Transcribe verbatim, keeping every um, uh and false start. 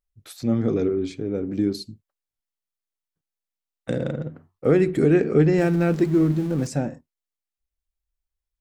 Tutunamıyorlar öyle şeyler biliyorsun. Ee, öyle öyle öyle yerlerde gördüğümde mesela